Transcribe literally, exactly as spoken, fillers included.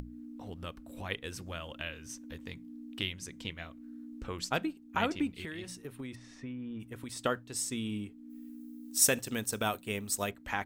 holding up quite as well as I think games that came out post. I'd be I would be curious if we see if we start to see sentiments about games like Pac